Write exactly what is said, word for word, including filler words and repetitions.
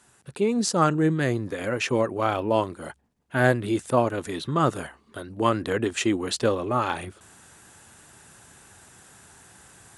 The king's son remained there a short while longer, and he thought of his mother, and wondered if she were still alive.